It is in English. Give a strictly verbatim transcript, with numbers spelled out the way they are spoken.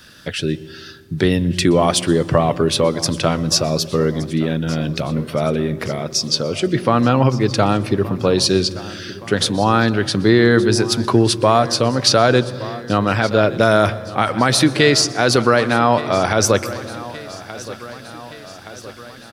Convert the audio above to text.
actually been to Austria proper, so I'll get some time in Salzburg and Vienna and Danube Valley and Graz, and so it should be fun, man. We'll have a good time, a few different places, drink some wine, drink some beer, visit some cool spots, so I'm excited. You know, I'm gonna have that, uh, I, my suitcase as of right now uh, has like